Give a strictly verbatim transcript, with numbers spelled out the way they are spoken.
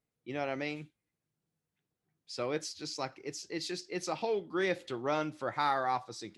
You know what I mean? So it's just like, it's, it's just, it's a whole grift to run for higher office in